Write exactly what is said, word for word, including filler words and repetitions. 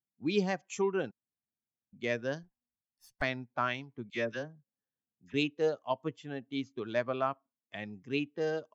We have children together, spend time together, greater opportunities to level up, and greater